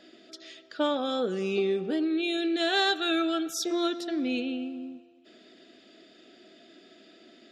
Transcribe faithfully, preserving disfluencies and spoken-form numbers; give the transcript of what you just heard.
call you when you never once more to me.